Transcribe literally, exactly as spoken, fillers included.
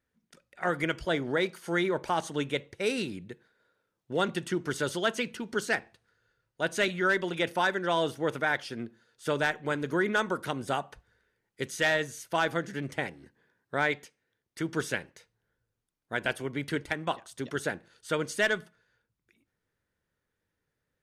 are going to play rake-free or possibly get paid one to two percent. So let's say two percent. Let's say you're able to get five hundred dollars worth of action so that when the green number comes up, it says five hundred ten, right? two percent, right? That's what would be to ten bucks, two percent. Yeah, yeah. So instead of